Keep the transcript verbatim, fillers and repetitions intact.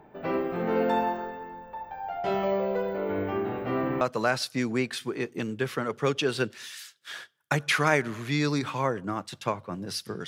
About the last few weeks in different approaches, and I tried really hard not to talk on this verse.